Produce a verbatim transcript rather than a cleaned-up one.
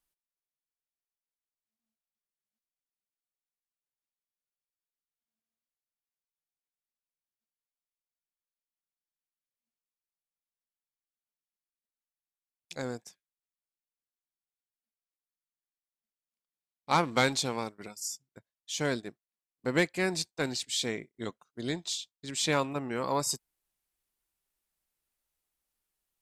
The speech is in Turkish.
Evet. Abi bence var biraz. Şöyle diyeyim. Bebekken cidden hiçbir şey yok. Bilinç hiçbir şey anlamıyor ama